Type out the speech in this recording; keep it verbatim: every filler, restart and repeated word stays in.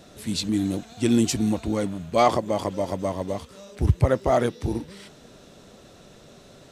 fii si Médina jël nañ suñu matuwaay bu baax a baax a baax a baax a baax pour préparer pour